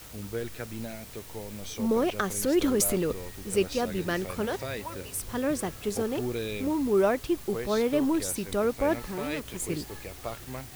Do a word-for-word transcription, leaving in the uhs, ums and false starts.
মই আচৰিত হৈছিলোঁ যেতিয়া বিমানখনত মোৰ পিছফালৰ যাত্ৰীজনে মোৰ মূৰৰ ঠিক ওপৰেৰে মোৰ ছীটৰ ওপৰত ভৰি ৰাখিছিল।